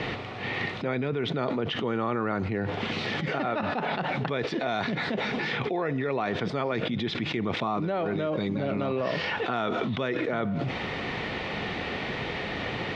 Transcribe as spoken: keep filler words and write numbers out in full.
Now, I know there's not much going on around here, um, but, uh, or in your life. It's not like you just became a father no, or anything. No, no, not at all. Uh, but, um,